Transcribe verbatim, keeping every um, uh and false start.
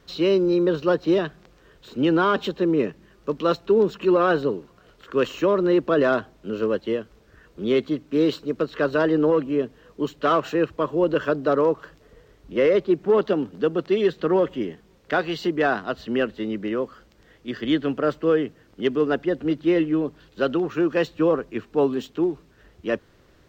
В осенней мерзлоте с неначатыми по-пластунски лазил сквозь черные поля на животе. Мне эти песни подсказали ноги, уставшие в походах от дорог. Я эти потом добытые строки, как и себя, от смерти не берег. Их ритм простой мне был напет метелью, задувшую костер, и в полночь ту я